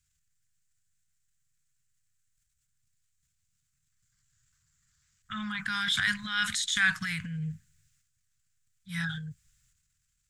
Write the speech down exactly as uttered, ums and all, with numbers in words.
Oh my gosh, I loved Jack Layton. Yeah.